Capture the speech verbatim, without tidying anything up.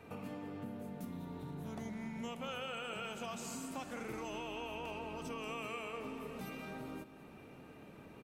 Non pesa sta croce